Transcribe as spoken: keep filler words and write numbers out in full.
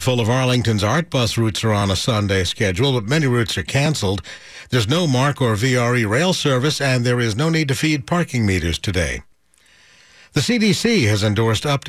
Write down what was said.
Full of Arlington's Art Bus routes are on a Sunday schedule, but many routes are canceled. There's no MARC or V R E rail service, and there is no need to feed parking meters today. The C D C has endorsed up